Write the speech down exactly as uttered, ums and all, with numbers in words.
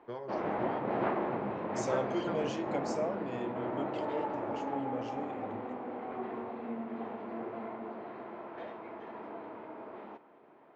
D'accord, je vois. Et C'est un ça peu ça imagé comme ça, mais le l'upgrade est vachement imagé et donc